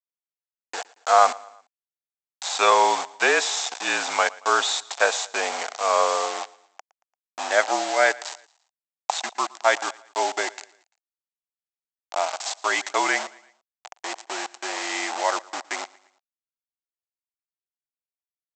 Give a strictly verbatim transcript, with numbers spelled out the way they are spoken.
Um, so this is my first testing of Neverwet super hydrophobic uh, spray coating. Basically, it's a waterproofing